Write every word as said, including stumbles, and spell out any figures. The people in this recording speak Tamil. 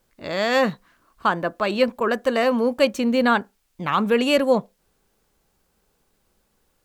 ஏ, அந்த பையன் குளத்துல மூக்கை சிந்தினான். நாம் வெளியேறுவோம்.